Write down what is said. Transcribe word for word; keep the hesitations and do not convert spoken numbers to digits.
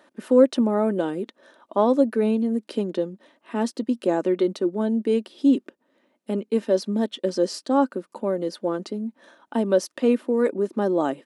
Before tomorrow night, all the grain in the kingdom has to be gathered into one big heap, and if as much as a stalk of corn is wanting, I must pay for it with my life.